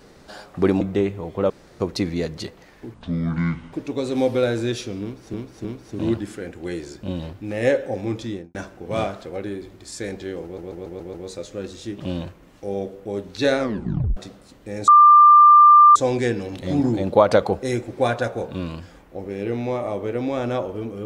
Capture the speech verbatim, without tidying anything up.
buli mudde okulaba Top T V yajje. Kutukoze mobilization through, through, through mm. different ways. Mm. Naye omuntu yenna kuba tewali sente obasasula kiki ojja ensonga eno nkulu enkwatako ekukwatako obeere mwana